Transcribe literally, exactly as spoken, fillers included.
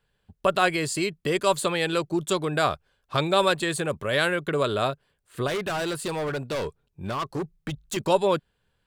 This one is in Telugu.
కుప్ప తాగేసి టేకాఫ్ సమయంలో కూర్చోకుండా హంగామా చేసిన ప్రయాణికుడి వల్ల ఫ్లైట్ ఆలస్యమవడంతో నాకు పిచ్చి కోపం వ